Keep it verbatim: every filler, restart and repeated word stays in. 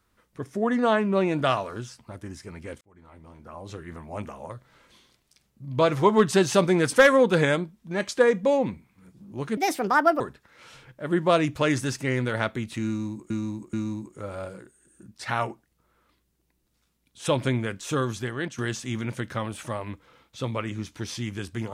for forty-nine million dollars, not that he's going to get forty-nine million dollars or even one dollar, but if Woodward says something that's favorable to him, next day, boom. Look at this from Bob Woodward. Everybody plays this game. They're happy to, to, to uh, tout something that serves their interests, even if it comes from somebody who's perceived as being